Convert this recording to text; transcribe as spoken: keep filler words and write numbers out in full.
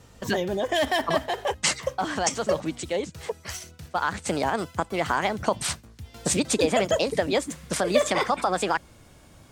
Nehmen. aber, aber weißt du, was noch witziger ist? Vor achtzehn Jahren hatten wir Haare am Kopf. Das Witzige ist ja, wenn du älter wirst, du verlierst sie am Kopf, aber sie wachsen.